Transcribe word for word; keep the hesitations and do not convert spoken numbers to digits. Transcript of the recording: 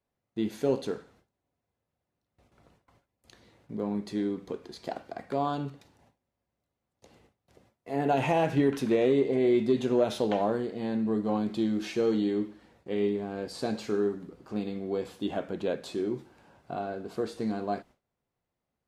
the filter. I'm going to put this cap back on. And I have here today a digital S L R, and we're going to show you a uh, sensor cleaning with the HEPA Jet two. Uh, the first thing I like